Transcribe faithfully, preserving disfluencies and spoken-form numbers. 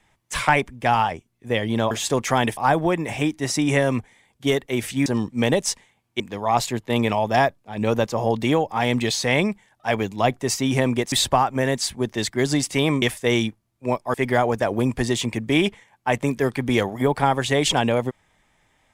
type guy there. You know, we're still trying to – I wouldn't hate to see him get a few some minutes. The roster thing and all that, I know that's a whole deal. I am just saying I would like to see him get some spot minutes with this Grizzlies team if they want or figure out what that wing position could be. I think there could be a real conversation. I know every